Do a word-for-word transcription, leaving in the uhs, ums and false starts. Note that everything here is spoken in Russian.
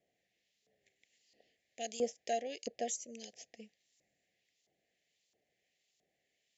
подъезд второй этаж семнадцатый